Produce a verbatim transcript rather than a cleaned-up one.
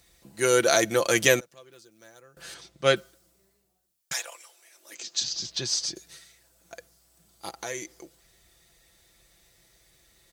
good. I know, again, that probably doesn't matter, but I don't know, man. Like, it's just, it's just, I, I,